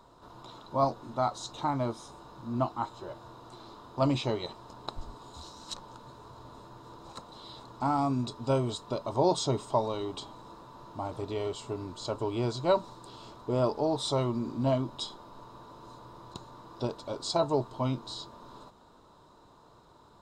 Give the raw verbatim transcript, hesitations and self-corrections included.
Well, that's kind of not accurate. Let me show you. And those that have also followed my videos from several years ago will also note that at several points